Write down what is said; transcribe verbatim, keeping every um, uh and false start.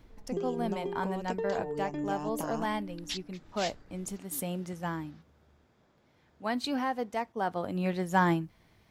Practical limit on the number of deck levels or landings you can put into the same design. Once you have a deck level in your design,